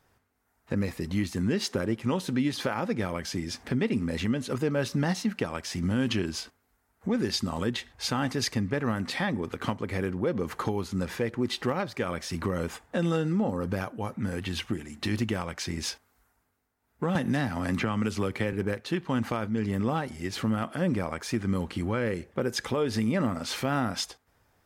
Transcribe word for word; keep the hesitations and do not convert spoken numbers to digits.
The method used in this study can also be used for other galaxies, permitting measurements of their most massive galaxy mergers. With this knowledge, scientists can better untangle the complicated web of cause and effect which drives galaxy growth and learn more about what mergers really do to galaxies. Right now, Andromeda is located about two point five million light-years from our own galaxy, the Milky Way, but it's closing in on us fast.